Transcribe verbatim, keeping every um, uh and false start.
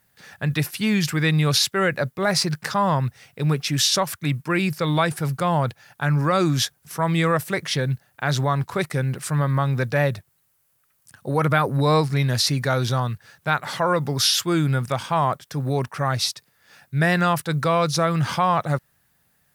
and diffused within your spirit a blessed calm in which you softly breathed the life of God and rose from your affliction as one quickened from among the dead. Or what about worldliness, he goes on, that horrible swoon of the heart toward Christ. Men after God's own heart have